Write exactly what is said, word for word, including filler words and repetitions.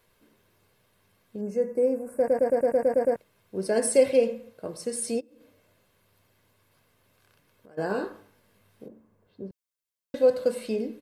Une jetée, vous faites, vous insérez comme ceci. Voilà. Votre fil.